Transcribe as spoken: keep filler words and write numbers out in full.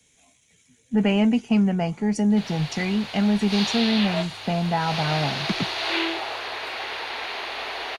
The band became the Makers and the Gentry and was eventually renamed Spandau Ballet.